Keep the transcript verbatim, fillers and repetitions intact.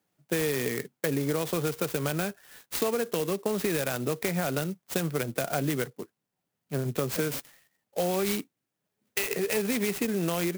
peligrosos esta semana, sobre todo considerando que Haaland se enfrenta a Liverpool. Entonces, hoy es, es difícil no ir